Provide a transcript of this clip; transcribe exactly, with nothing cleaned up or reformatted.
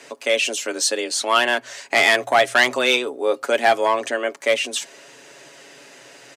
Implications for the city of Salina, and quite frankly, could have long-term implications.